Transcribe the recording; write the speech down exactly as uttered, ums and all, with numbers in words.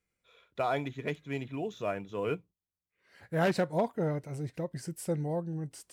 da eigentlich recht wenig los sein soll. Ja, ich habe auch gehört. Also ich glaube, ich sitze dann morgen mit